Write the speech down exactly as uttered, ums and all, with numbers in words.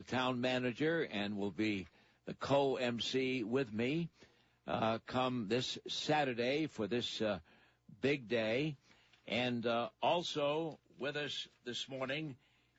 the town manager, and will be the co-M C with me uh, come this Saturday for this uh, big day. And uh, also with us this morning